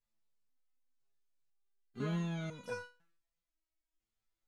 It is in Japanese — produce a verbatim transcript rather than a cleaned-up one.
うーん、あ